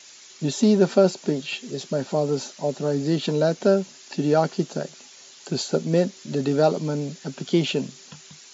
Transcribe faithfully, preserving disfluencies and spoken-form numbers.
You see, the first page is my father's authorization letter to the architect to submit the development application.